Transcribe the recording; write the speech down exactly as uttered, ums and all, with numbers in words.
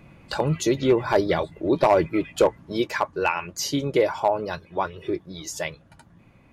統主要係由古代越族以及南遷嘅漢人混血而成